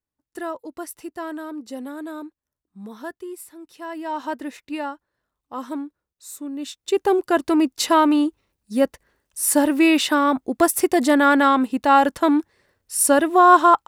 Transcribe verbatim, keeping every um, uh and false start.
अत्र उपस्थितानां जनानां महती सङ्ख्यायाः दृष्ट्या, अहं सुनिश्चितं कर्तुम् इच्छामि यत् सर्वेषां उपस्थितजनानां हितार्थं सर्वाः